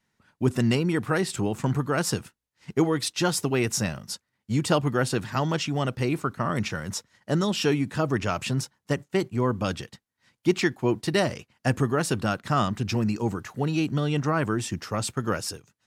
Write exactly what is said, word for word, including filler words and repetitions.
with the Name Your Price tool from Progressive. It works just the way it sounds. You tell Progressive how much you want to pay for car insurance, and they'll show you coverage options that fit your budget. Get your quote today at Progressive dot com to join the over twenty-eight million drivers who trust Progressive.